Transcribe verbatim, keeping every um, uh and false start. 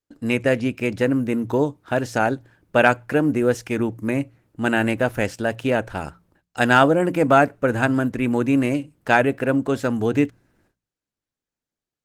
नेताजी के जन्मदिन को हर साल पराक्रम दिवस के रूप में मनाने का फैसला किया था। अनावरण के बाद प्रधानमंत्री मोदी ने कार्यक्रम को संबोधित